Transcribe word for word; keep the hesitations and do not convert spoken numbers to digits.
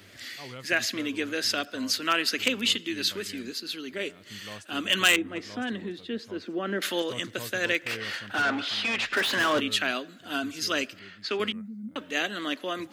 He's asked me to give this up, and so Nadia's like, hey, we should do this with you. This is really great. Um, and my, my son, who's just this wonderful, empathetic, um, huge personality child, um, he's like, so what are you doing up, Dad? And I'm like, well, I'm